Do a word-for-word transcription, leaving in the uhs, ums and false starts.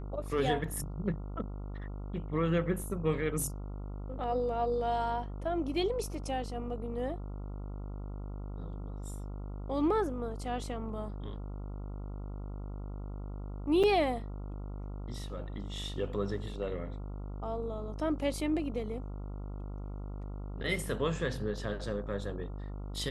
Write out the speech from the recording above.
Of Proje ya. bitsin. Şu proje bitsin bakarız. Allah Allah. Tamam gidelim işte çarşamba günü. Olmaz. Olmaz mı çarşamba? Hı. Niye? İş var, iş. Yapılacak işler var. Allah Allah. Tamam perşembe gidelim. Neyse boş ver şimdi çarşamba, perşembe.